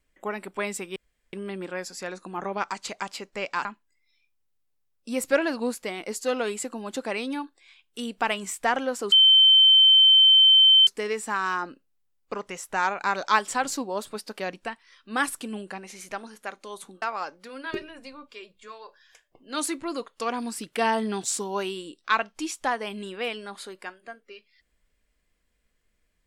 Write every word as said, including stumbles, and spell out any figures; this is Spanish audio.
Recuerden que pueden seguirme en mis redes sociales como arroba hhta. Y espero les guste. Esto lo hice con mucho cariño y para instarlos a ustedes a protestar, a alzar su voz, puesto que ahorita más que nunca necesitamos estar todos juntos. De una vez les digo que yo no soy productora musical, no soy artista de nivel, no soy cantante.